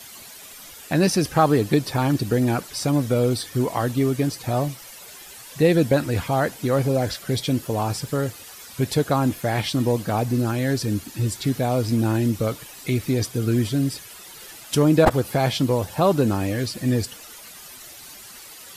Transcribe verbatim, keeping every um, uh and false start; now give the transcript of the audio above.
And this is probably a good time to bring up some of those who argue against hell. David Bentley Hart, the Orthodox Christian philosopher who took on fashionable God deniers in his two thousand nine book, Atheist Delusions, joined up with fashionable hell deniers in his